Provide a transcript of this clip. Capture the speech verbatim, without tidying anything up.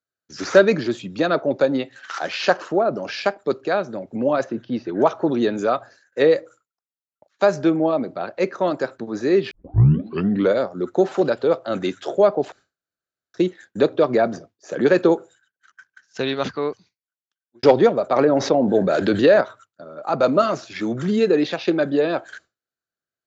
Vous savez que je suis bien accompagné à chaque fois, dans chaque podcast. Donc, moi, c'est qui? C'est Warco Brienza. Et en face de moi, mais par écran interposé, Engler, le cofondateur, un des trois cofondateurs, docteur Gabs. Salut Reto. Salut Marco. Aujourd'hui, on va parler ensemble bon, bah, de bière. Euh, ah bah mince, j'ai oublié d'aller chercher ma bière.